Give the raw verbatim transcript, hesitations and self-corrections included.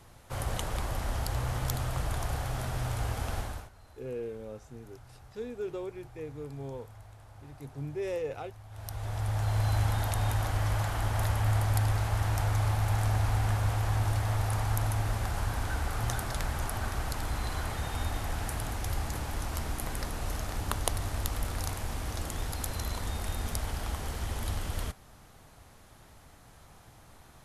예, 맞습니다. 저희들도 어릴 때 그 뭐 이렇게 군대 알